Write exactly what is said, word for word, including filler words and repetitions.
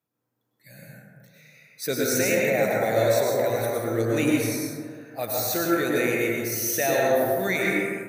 So the same pathway also accounts for the release of circulating cell-free